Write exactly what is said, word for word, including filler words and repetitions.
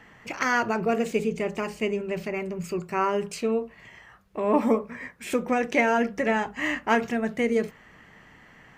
Ah, ma guarda, se si trattasse di un referendum sul calcio o su qualche altra, altra materia.